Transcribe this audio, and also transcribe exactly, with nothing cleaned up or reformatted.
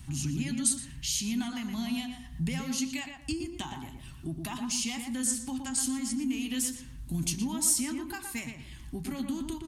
Estados Unidos, China, Alemanha, Bélgica e Itália. O carro-chefe das exportações mineiras continua sendo o café. O produto